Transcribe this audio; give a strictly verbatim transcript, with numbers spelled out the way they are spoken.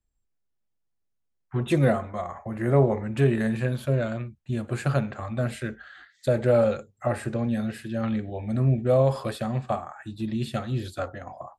不尽然吧，我觉得我们这人生虽然也不是很长，但是在这二十多年的时间里，我们的目标和想法以及理想一直在变化。